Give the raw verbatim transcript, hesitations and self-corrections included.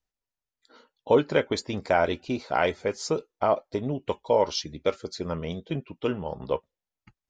Oltre a questi incarichi, Heifetz ha tenuto corsi di perfezionamento in tutto il mondo.